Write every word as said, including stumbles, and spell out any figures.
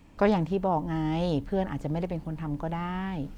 ก็อย่างที่บอกไงเพื่อนอาจจะไม่ได้เป็นคนทำก็ได้